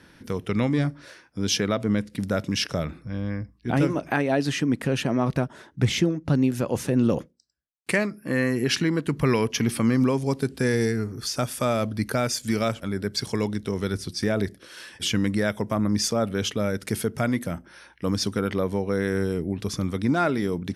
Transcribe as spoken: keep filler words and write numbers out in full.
את האוטונומיה, זו שאלה באמת כבדת משקל. האם היה איזשהו מקרה שאמרת, בשום פנים ואופן לא? כן, יש לי מטופלות שלפעמים לא עוברות את סף הבדיקה הסבירה על ידי פסיכולוגית או עובדת סוציאלית, שמגיעה כל פעם למשרד ויש לה התקפי פאניקה, לא מסוגלת לעבור אולטרסאונד וגינלי או בדיקה